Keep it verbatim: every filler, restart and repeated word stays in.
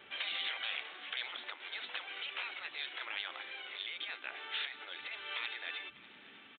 Сюрмей. В Приморском, Невском и Красноселецком районах. Легенда. шесть ноль семь один один.